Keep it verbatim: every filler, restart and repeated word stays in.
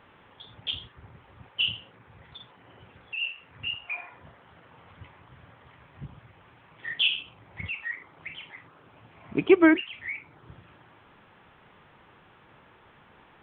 Mickey Bird.